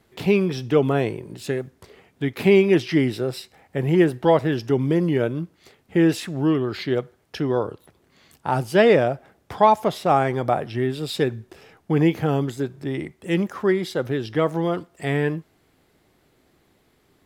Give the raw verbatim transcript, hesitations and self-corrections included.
king's domain. See, the king is Jesus, and he has brought his dominion, his rulership to earth. Isaiah, prophesying about Jesus, said when he comes that the increase of his government and